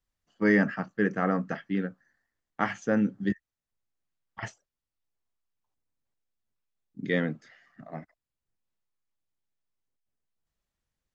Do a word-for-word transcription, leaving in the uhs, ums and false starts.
حرفيا حفلت عليهم تحفيلة. أحسن ب... أحسن. جامد.